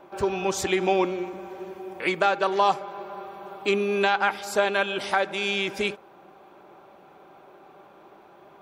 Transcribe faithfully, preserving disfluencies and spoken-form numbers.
أنتم مسلمون عباد الله إن أحسن الحديث